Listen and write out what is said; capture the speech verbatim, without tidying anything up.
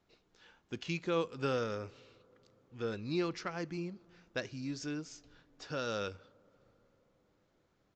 The Kiko, the the Neo Tri-Beam that he uses to